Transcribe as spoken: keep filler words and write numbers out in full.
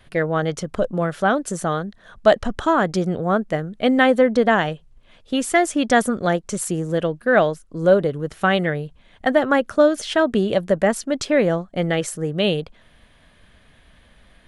Edgar wanted to put more flounces on, but Papa didn't want them, and neither did I. He says he doesn't like to see little girls loaded with finery, and that my clothes shall be of the best material and nicely made.